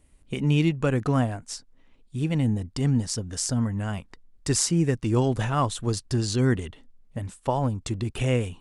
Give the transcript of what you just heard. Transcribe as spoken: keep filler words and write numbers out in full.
It needed but a glance, even in the dimness of the summer night, to see that the old house was deserted and falling to decay.